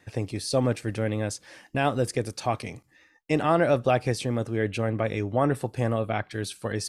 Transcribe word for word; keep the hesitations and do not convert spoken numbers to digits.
Thank you so much for joining us. Now let's get to talking. In honor of Black History Month, we are joined by a wonderful panel of actors for a